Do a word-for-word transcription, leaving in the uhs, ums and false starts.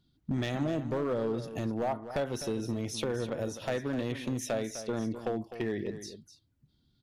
Mammal burrows and rock crevices may serve as hibernation sites during cold periods.